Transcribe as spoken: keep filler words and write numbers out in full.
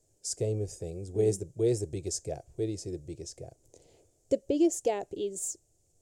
scheme of things, where's the where's the biggest gap? Where do you see the biggest gap? The biggest gap is